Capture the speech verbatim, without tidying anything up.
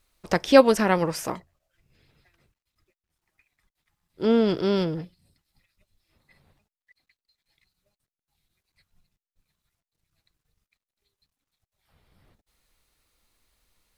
다 키워본 사람으로서. 음, 음.